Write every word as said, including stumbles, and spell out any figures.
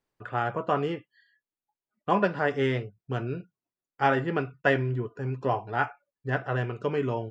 คลาย เพราะตอนนี้ น้องแตงไทยเองเหมือนอะไรที่มันเต็มอยู่เต็มกล่องแล้ว ยัดอะไรมันก็ไม่ลง